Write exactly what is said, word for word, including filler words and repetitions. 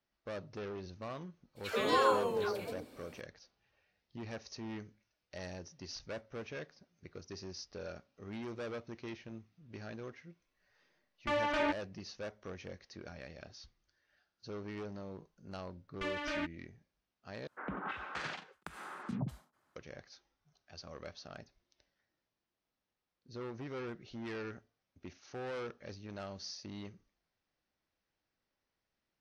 but there is one or two web project. You have to add this web project because this is the real web application behind Orchard. You have to add this web project to I I S. So we will now now go to I I S project as our website. So we were here before, as you now see.